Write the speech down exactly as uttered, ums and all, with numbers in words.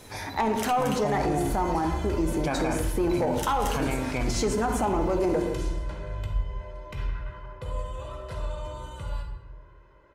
And Kylie Jenner is someone who is into simple outfits. She's not someone we're going to